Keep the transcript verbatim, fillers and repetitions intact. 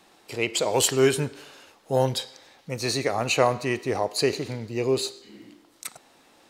Krebs auslösen. Und wenn Sie sich anschauen, die, die hauptsächlichen Virus,